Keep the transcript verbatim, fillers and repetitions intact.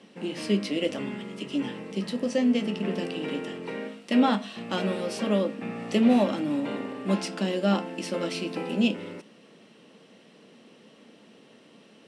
スイッチを入れたままにできないで、直前でできるだけ入れたいで、まああのソロでもあの持ち替えが忙しい時に